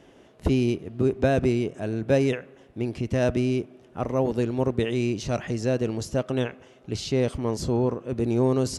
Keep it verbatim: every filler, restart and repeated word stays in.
في باب البيع من كتاب الروض المربع شرح زاد المستقنع للشيخ منصور بن يونس